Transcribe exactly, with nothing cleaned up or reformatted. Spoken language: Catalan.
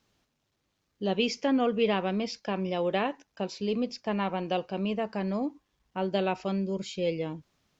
La vista no albirava més camp llaurat que els límits que anaven del camí de Canó al de la Font d'Orxella.